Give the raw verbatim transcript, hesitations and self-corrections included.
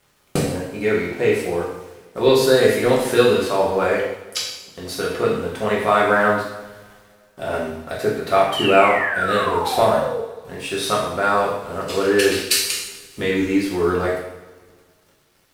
You get what you pay for. I will say, if you don't fill this all the way, instead of putting the twenty-five rounds, um, I took the top two out and it works fine. And it's just something about, I don't know what it is, maybe these were like